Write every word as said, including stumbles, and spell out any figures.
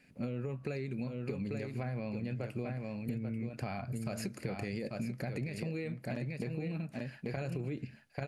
uh, roleplay đúng không? Uh, kiểu mình nhập vai vào nhân vật luôn, vào nhân vật luôn, thỏa thỏa sức kiểu thể hiện cá tính ở trong game, cái đấy cũng khá là thú vị.